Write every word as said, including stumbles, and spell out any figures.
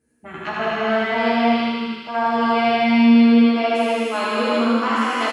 Nah, apa yang kalian guys, Wayu, makasih